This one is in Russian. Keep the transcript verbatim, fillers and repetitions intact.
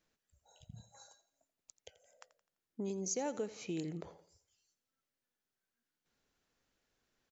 ниндзяго фильм